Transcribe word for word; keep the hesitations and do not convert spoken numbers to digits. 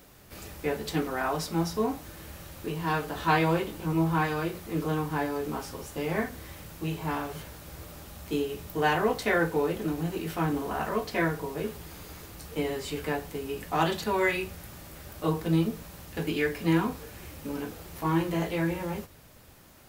We have the temporalis muscle. We have the hyoid, homohyoid, and glenohyoid muscles there. We have the lateral pterygoid, and the way that you find the lateral pterygoid is you've got the auditory opening of the ear canal. You want to find that area right